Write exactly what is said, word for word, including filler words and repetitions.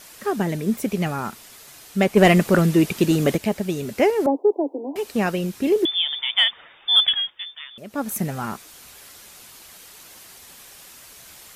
කා බලමින් සිටිනවා. මැතිවරණ පොරොන්දු ඉටු කිරීමට කැපවීමට වැසිපැතින හැකියාවෙන් පිළිබිඹු පවසනවා.